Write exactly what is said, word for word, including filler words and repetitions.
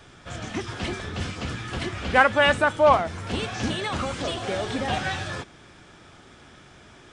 You gotta play S F four.